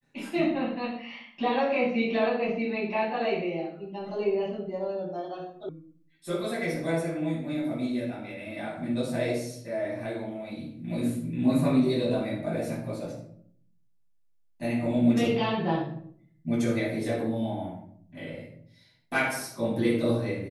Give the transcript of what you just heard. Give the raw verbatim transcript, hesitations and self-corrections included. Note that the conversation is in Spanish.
Claro que sí, claro que sí, me encanta la idea, me encanta la idea, Santiago, de verdad, gracias por... Son cosas que se pueden hacer muy, muy en familia también, ¿eh? Ah, Mendoza es, eh, es algo muy, muy, muy familiero también para esas cosas. Tenés como Me muchos, encanta. muchos viajes ya como eh, packs completos